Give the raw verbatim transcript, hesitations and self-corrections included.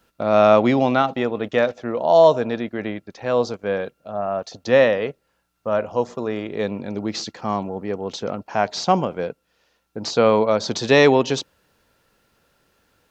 Uh, we will not be able to get through all the nitty-gritty details of it uh, today, but hopefully in, in the weeks to come we'll be able to unpack some of it. And so, uh, so today we'll just